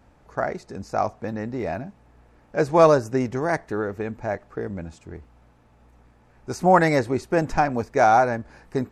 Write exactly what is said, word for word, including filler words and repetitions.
Christ in South Bend, Indiana, as well as the director of Impact Prayer Ministry. This morning, as we spend time with God, I'm con-